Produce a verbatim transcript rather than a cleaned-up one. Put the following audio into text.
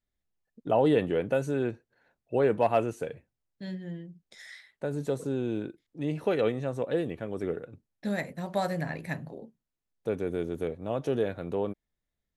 老演员，但是我也不知道他是谁。嗯哼，但是就是你会有印象说，哎，你看过这个人？对，然后不知道在哪里看过。对对对对对，然后就连很多